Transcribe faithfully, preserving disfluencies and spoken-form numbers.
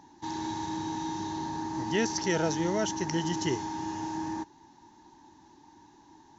детские развивашки для детей